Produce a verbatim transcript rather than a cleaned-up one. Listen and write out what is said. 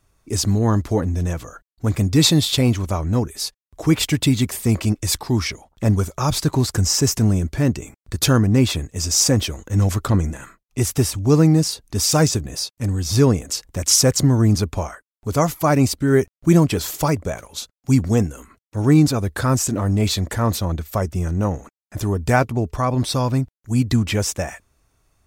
is more important than ever. When conditions change without notice, quick strategic thinking is crucial. And with obstacles consistently impending, determination is essential in overcoming them. It's this willingness, decisiveness, and resilience that sets Marines apart. With our fighting spirit, we don't just fight battles, we win them. Marines are the constant our nation counts on to fight the unknown. And through adaptable problem solving, we do just that.